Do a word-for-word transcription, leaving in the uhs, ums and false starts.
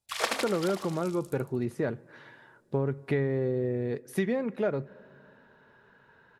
Esto lo veo como algo perjudicial, porque si bien, claro,